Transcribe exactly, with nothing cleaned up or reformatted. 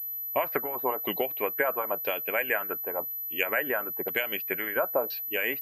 Aastakoosolekul kohtuvad peatoimetajate väljaandetega ja väljaandetega peaminister Jüri Ratas ja Eesti